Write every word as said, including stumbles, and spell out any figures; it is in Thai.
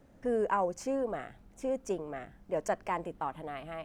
คือเอาชื่อมาชื่อจริงมาเดี๋ยวจัดการติดต่อทนายให้